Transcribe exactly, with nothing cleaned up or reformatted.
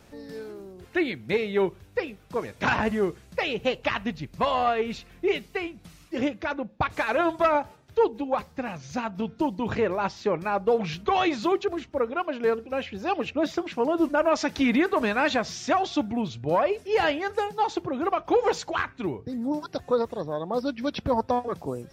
Tem e-mail, tem comentário, tem recado de voz e tem recado pra caramba. Tudo atrasado, tudo relacionado aos dois últimos programas, Leandro, que nós fizemos. Nós estamos falando da nossa querida homenagem a Celso Blues Boy e ainda nosso programa Covers quatro. Tem muita coisa atrasada, mas eu vou te perguntar uma coisa.